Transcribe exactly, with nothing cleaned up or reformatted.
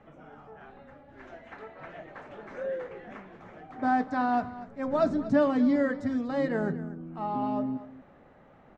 But uh, it wasn't until a year or two later, uh,